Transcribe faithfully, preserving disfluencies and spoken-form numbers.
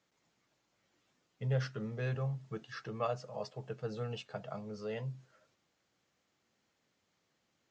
In der Stimmbildung wird die Stimme als Ausdruck der Persönlichkeit angesehen.